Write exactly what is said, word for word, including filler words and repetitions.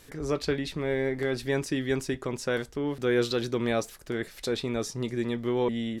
Zaczęliśmy grać więcej i więcej koncertów, dojeżdżać do miast, w których wcześniej nas nigdy nie było i